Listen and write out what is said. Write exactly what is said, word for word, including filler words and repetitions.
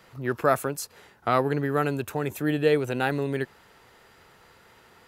your preference. Uh, we're going to be running the twenty-three today with a nine millimeter.